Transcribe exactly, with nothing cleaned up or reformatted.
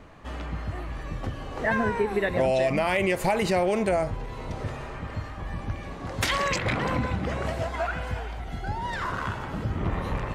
Der andere geht wieder in die Oh Checken. Nein, hier falle ich ja runter.